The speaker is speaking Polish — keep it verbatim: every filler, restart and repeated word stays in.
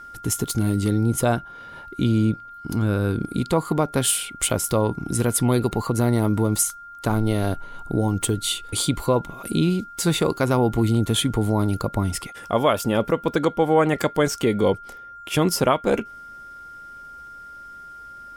artystyczne dzielnice i, i to chyba też przez to, z racji mojego pochodzenia, byłem w stanie łączyć hip-hop i co się okazało później też i powołanie kapłańskie. A właśnie, a propos tego powołania kapłańskiego, ksiądz raper